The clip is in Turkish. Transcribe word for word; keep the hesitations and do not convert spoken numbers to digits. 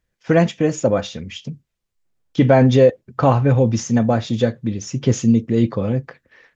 French press'le başlamıştım. Ki bence kahve hobisine başlayacak birisi kesinlikle ilk olarak